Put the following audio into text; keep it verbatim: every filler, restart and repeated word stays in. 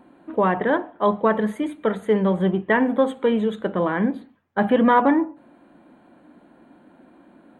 quatre, el quatre coma sis per cent dels habitants dels Països Catalans afirmaven